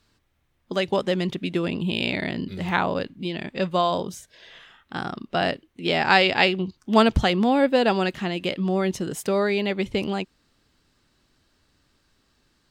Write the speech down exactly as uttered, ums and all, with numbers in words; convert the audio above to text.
like what they're meant to be doing here and mm. how it, you know, evolves. Um, but yeah, I, I want to play more of it. I want to kind of get more into the story and everything like